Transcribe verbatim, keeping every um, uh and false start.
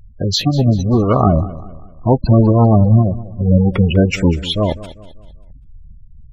As human as you or I, I'll tell you all I know, and then you can judge for yourself.